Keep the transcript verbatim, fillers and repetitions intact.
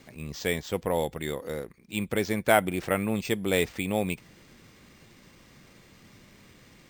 in senso proprio, eh, impresentabili fra annunci e bleffi, i nomi